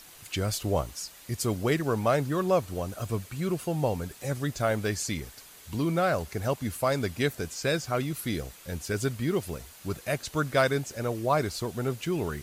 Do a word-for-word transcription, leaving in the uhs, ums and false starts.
Just once. It's a way to remind your loved one of a beautiful moment every time they see it. Blue Nile can help you find the gift that says how you feel and says it beautifully, with expert guidance and a wide assortment of jewelry